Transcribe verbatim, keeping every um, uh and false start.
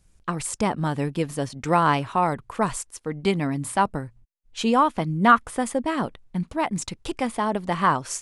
Our stepmother gives us dry, hard crusts for dinner and supper. She often knocks us about and threatens to kick us out of the house.